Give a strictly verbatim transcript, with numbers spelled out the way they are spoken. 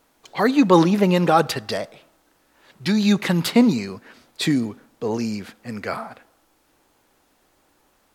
Are you believing in God today? Do you continue to believe in God?